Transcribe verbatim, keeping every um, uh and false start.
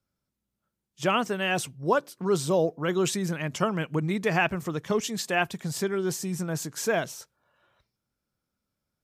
Jonathan asks, what result, regular season and tournament, would need to happen for the coaching staff to consider this season a success?